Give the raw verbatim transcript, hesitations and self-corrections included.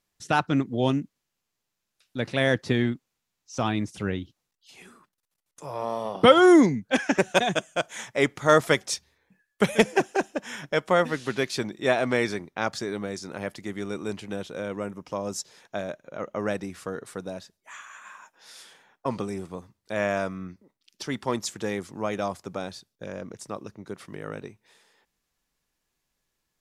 Verstappen one, Leclerc two, Sainz three. You, oh. Boom! A perfect, a perfect prediction. Yeah, amazing, absolutely amazing. I have to give you a little internet uh, round of applause uh, already for for that. Yeah. Unbelievable. Um, three points for Dave right off the bat. Um, it's not looking good for me already.